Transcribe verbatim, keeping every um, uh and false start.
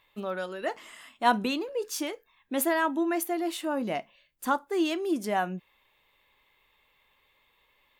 oraları. Yani benim için mesela bu mesele şöyle. Tatlı yemeyeceğim